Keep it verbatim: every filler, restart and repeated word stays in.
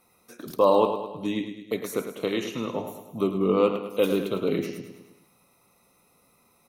about the acceptation of the word alliteration.